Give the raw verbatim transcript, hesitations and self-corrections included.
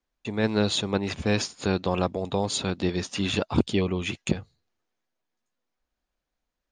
humaine se manifeste dans l'abondance des vestiges archéologiques.